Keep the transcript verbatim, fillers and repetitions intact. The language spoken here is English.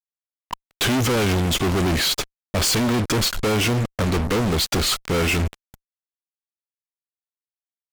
Two versions were released, a single disc version and a bonus disc version.